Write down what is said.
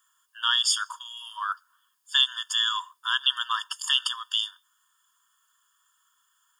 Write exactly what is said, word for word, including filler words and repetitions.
nice or cool or thing to do. I didn't even like think it would be